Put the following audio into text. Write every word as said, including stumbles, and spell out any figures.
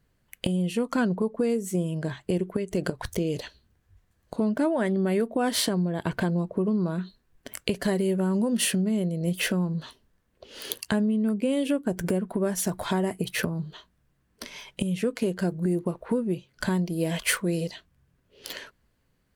Enjoka nikwo kwezinga erikwetega kuteera. Konka bwanyima y'okwashamura akanwa kuruma, ekareeba ngu omushumeni n'ekyoma. Amaino g'enjoka tigarikubaasa kuhara ekyoma. Enjoka ekagwibwa kubi kandi yacwera.